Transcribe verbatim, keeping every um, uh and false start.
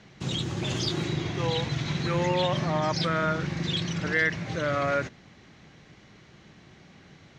तो जो आप रेट